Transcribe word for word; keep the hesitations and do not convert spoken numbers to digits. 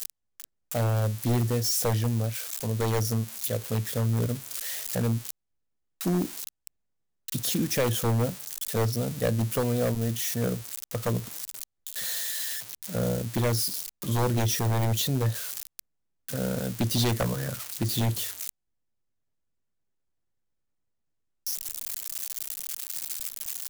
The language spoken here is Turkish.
Bir de stajım var. Onu da yazın yapmayı planlıyorum. Yani bu iki üç ay sonra en azından yani diplomayı almayı düşünüyorum. Bakalım. Biraz zor geçiyor benim için de. Bitecek ama ya. Bitecek.